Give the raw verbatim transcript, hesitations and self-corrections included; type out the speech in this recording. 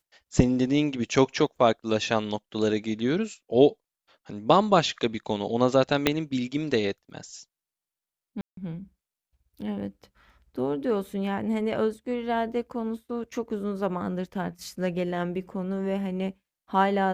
Senin dediğin gibi çok çok farklılaşan noktalara geliyoruz. O hani bambaşka bir konu. Ona zaten benim bilgim de yetmez. Hı hı. Evet. Doğru diyorsun. Yani hani özgür irade konusu çok uzun zamandır tartışıla gelen bir konu ve hani hala